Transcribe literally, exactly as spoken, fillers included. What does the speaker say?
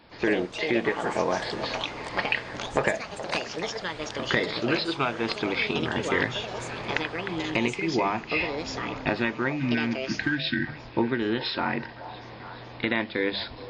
through two different O Ss. Okay. Okay, so this is my Vista machine. Okay, so this is my Vista machine right here. And if you watch, as I bring the P C over to this side, it enters